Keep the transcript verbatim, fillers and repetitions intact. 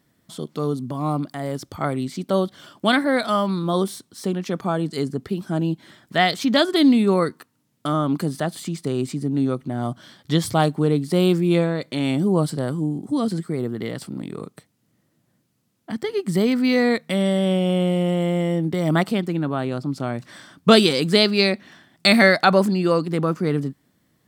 also throws bomb ass parties. She throws one of her um most signature parties is the Pink Honey. That she does it in New York, um, because that's where she stays. She's in New York now, just like with Xavier and who else is that? Who who else is creative today? That's from New York. I think Xavier and damn, I can't think of nobody else. I'm sorry, but yeah, Xavier and her are both in New York. They both creative.